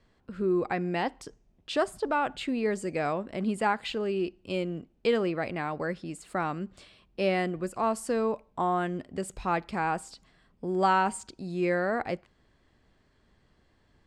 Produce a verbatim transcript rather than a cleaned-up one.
who I met just about two years ago, and he's actually in Italy right now, where he's from, and was also on this podcast last year. I